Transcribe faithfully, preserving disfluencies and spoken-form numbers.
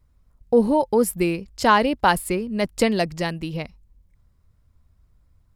ਉਹ ਉਸ ਦੇ ਚਾਰੇ ਪਾਸੇ ਨੱਚਣ ਲੱਗ ਜਾਂਦੀ ਹੈ।